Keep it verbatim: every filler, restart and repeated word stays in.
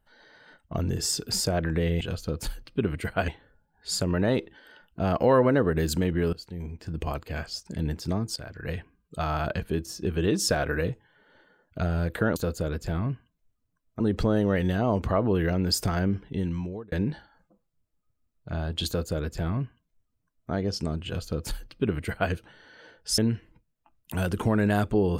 on this Saturday, just so it's, it's a bit of a dry summer night, uh, or whenever it is. Maybe you're listening to the podcast and it's not Saturday. Uh, if it's if it is Saturday, uh, currently outside of town. Only playing right now, probably around this time in Morden, uh, just outside of town. I guess not just outside. It's a bit of a drive. Uh, the Corn and Apple